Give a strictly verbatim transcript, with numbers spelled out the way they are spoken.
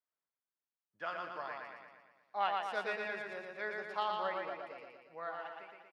Done with Brian. All right, so then there's the, there's the Tom Brady update, where I think